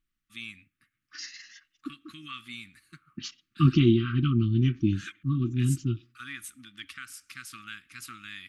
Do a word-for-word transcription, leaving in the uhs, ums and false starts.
Kuavin. Okay, yeah, I don't know any of these. What was the answer? I think it's the, the cas- cassoulet. Cassoulet.